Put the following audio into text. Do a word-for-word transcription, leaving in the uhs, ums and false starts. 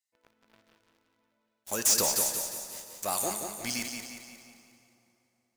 Holzdorf. Warum Militär?